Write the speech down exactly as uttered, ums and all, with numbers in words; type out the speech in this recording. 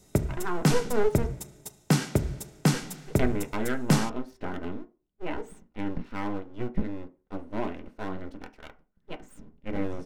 In the iron law of stardom. Yes. And how you can avoid falling into that trap. Yes. It is